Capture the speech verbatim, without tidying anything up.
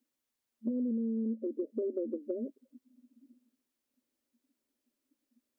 Handyman, a disabled vet.